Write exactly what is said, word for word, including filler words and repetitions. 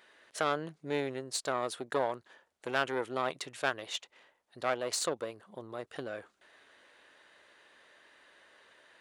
Sun, moon, and stars were gone, the ladder of light had vanished, and I lay sobbing on my pillow.